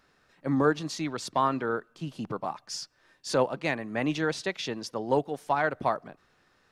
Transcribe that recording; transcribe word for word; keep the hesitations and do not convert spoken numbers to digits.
Emergency responder keykeeper box. So again, in many jurisdictions, the local fire department